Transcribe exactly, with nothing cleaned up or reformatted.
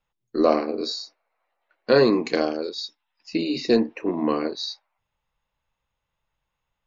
Laẓ, angaẓ, tiyita n tummas.